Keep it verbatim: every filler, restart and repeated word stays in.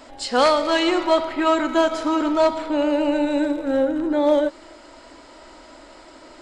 Çağlayı bakıyor da turna pınar.